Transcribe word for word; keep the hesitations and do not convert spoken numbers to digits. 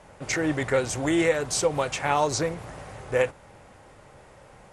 Because we had so much housing that